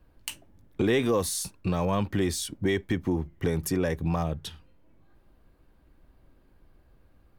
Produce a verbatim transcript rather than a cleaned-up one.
Lagos na one place where people plenty like mad.